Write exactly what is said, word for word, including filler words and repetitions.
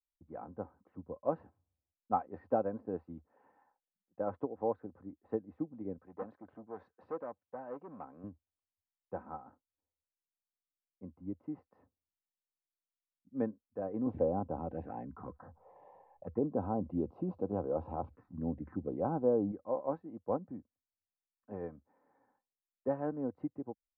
i de andre klubber også. Nej, jeg skal starte et andet sted at sige, der er stor forskel på de, selv i Superligaen på de danske klubbers setup. Der er ikke mange, der har en diætist. Men der er endnu færre, der har deres egen kok. Af dem, der har en diætist, og det har vi også haft i nogle af de klubber, jeg har været i, og også i Brøndby, øh, der havde man jo tit det problem,